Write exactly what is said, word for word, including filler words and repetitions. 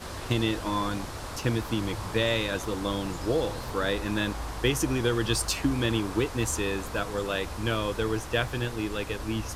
pin it on Timothy McVeigh as the lone wolf, right? And then basically there were just too many witnesses that were like, no, there was definitely like at least